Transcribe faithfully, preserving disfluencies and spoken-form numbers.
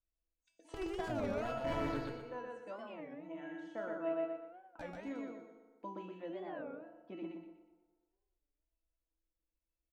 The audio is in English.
So let us go hand in hand. Surely, I do believe in getting